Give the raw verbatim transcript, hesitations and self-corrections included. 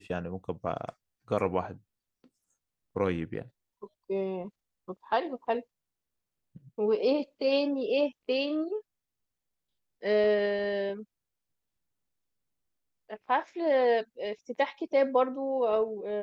يعني ممكن بقى اجرب واحد قريب يعني. اوكي، طب حلو حلو. وايه تاني ايه تاني آه... حفل افتتاح كتاب برضو او